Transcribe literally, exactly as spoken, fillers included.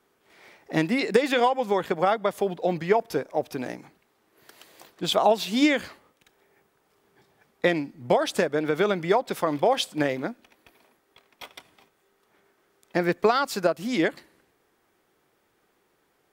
En die, deze robot wordt gebruikt bijvoorbeeld om biopten op te nemen. Dus als we hier een borst hebben en we willen een biopte van een borst nemen. En we plaatsen dat hier.